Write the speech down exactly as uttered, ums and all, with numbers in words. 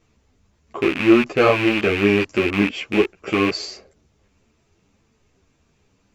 Could you tell me the way to Ridgewood Close?